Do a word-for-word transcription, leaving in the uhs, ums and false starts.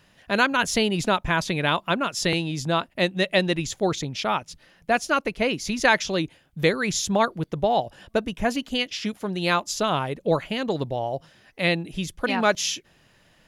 And I'm not saying he's not passing it out. I'm not saying he's not, and, th- and that he's forcing shots. That's not the case. He's actually very smart with the ball. But because he can't shoot from the outside or handle the ball, and he's pretty yeah. much